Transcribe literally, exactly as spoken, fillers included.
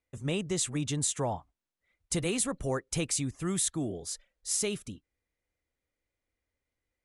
have made this region strong. Today's report takes you through schools, safety,